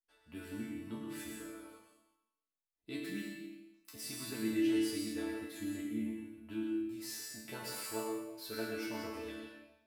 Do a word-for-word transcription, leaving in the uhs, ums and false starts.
devenu non-fumeur. Et puis, si vous avez déjà essayé d'arrêter de fumer une, deux, dix ou quinze fois, cela ne change rien.